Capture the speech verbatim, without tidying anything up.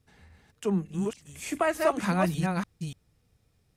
좀 휘발성 강한 인양